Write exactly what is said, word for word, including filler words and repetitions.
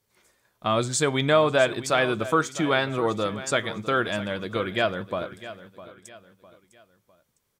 Uh, I was going to say, we know that it's either the first two ends or the second and third end there that go together, but